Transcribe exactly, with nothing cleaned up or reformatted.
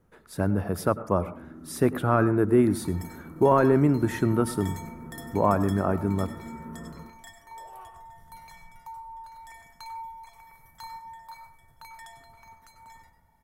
Sende hesap var, sekr halinde değilsin, bu alemin dışındasın, bu alemi aydınlat.